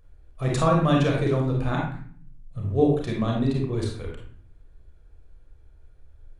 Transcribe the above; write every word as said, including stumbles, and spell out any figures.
I tied my jacket on the pack and walked in my knitted waistcoat.